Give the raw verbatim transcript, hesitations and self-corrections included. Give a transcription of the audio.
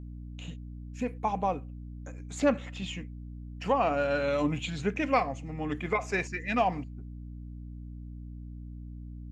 C'est par balle. Euh, Simple tissu. Tu vois, euh, on utilise le Kevlar en ce moment. Le Kevlar, c'est c'est énorme.